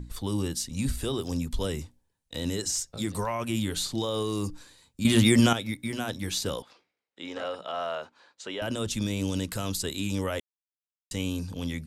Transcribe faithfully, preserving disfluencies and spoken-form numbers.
fluids, you feel it when you play, and it's okay. You're groggy, you're slow, you just you're not you're, you're not yourself, you know. Uh, so yeah, I know what you mean when it comes to eating right. When you're